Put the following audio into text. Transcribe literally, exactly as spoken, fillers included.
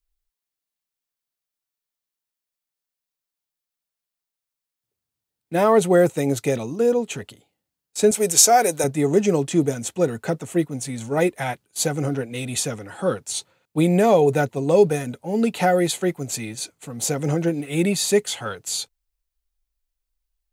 Now is where things get a little tricky. Since we decided that the original two-band splitter cut the frequencies right at seven hundred eighty-seven hertz, we know that the low band only carries frequencies from seven hundred eighty-six hertz